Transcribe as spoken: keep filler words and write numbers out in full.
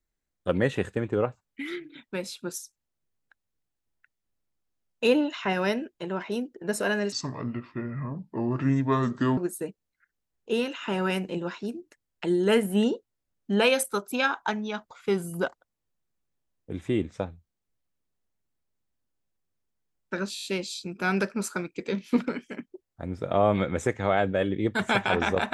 طب ماشي، اختمي انت براحتك. ماشي بص. ايه الحيوان الوحيد، ده سؤال انا لسه مؤلفاها، وريني بقى الجو ازاي. ايه الحيوان الوحيد الذي لا يستطيع ان يقفز؟ الفيل سهل. تغشاش، انت عندك نسخة من الكتاب. هنس- اه م- ماسكها وقاعد بقلب، جبت الصح بالظبط.